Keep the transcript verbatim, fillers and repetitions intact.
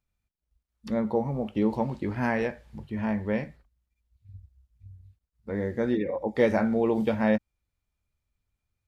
Nên cũng không một triệu, khoảng một triệu hai á, một triệu hai vé. Tại cái gì ok thì anh mua luôn cho hai.